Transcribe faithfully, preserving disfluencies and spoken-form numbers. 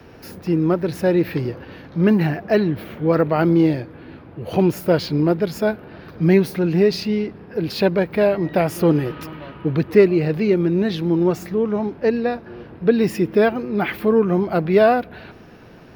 ستين مدرسة ريفية، منها ألف وأربعمائة وخمسة عشر مدرسة ما يوصل لهاش الشبكة متاع الصونات، وبالتالي هذه من نجم نوصلوا لهم إلا باللي سيتيرن نحفروا لهم أبيار